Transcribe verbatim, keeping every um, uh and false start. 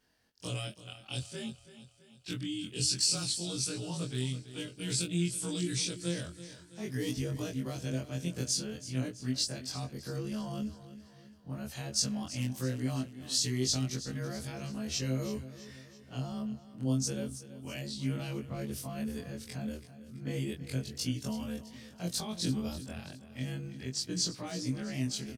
But I, I think to be as successful as they want to be, there, there's a need for leadership there. I agree with you. I'm glad you brought that up. I think that's, uh, you know, I've reached that topic early on when I've had some, and for every on, serious entrepreneur I've had on my show, um, ones that have, as you and I would probably define it, have kind of made it and cut their teeth on it. I've talked to them about that, and it's been surprising their answer to